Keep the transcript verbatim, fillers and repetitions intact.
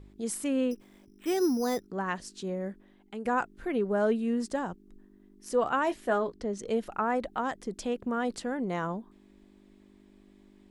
You see, Jim went last year and got pretty well used up, so I felt as if I'd ought to take my turn now.